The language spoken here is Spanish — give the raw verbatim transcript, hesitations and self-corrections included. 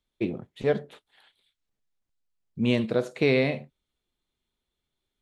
¿cierto? Mientras que